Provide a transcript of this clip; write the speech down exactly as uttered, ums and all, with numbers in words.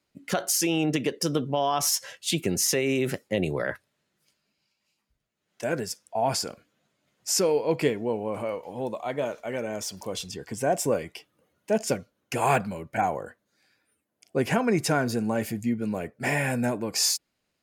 cutscene to get to the boss. She can save anywhere. That is awesome. So, okay, whoa, whoa, whoa, hold on. I got, I got to ask some questions here, because that's like, that's a God mode power. Like, how many times in life have you been like, man, that looks